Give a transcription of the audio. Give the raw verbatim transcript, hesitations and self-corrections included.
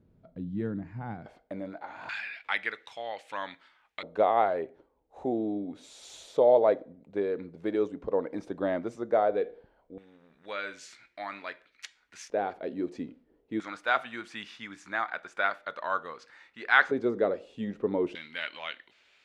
a year and a half. And then I, I get a call from a guy who saw like the, the videos we put on Instagram. This is a guy that was on like the staff at U of T. He was on the staff at U of T. He was now at the staff at the Argos. He actually just got a huge promotion that like